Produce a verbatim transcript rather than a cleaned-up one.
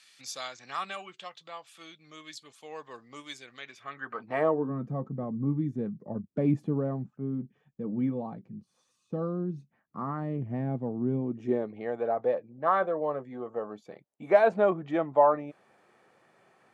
size. And I know we've talked about food and movies before, but movies that have made us hungry. But now we're going to talk about movies that are based around food that we like. And sirs, I have a real gem here that I bet neither one of you have ever seen. You guys know who Jim Varney is?